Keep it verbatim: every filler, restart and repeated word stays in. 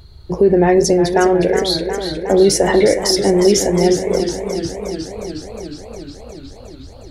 include the magazine's founders, Elisa Hendricks and Lisa Mandolin.